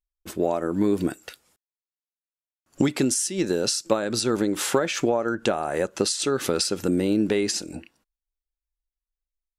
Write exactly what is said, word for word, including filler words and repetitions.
of water movement. We can see this by observing fresh water die at the surface of the main basin.